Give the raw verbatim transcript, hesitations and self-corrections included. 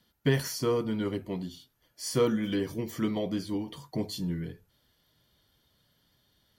Personne ne répondit, seuls les ronflements des autres continuaient.